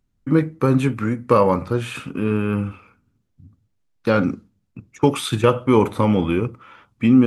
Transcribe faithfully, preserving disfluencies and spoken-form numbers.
Büyümek bence büyük bir avantaj. Ee, yani çok sıcak bir ortam oluyor.